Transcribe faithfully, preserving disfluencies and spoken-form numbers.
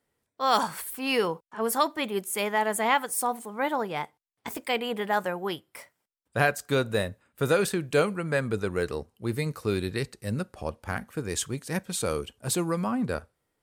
Oh, phew. I was hoping you'd say that as I haven't solved the riddle yet. I think I need another week. That's good then. For those who don't remember the riddle, we've included it in the pod pack for this week's episode as a reminder.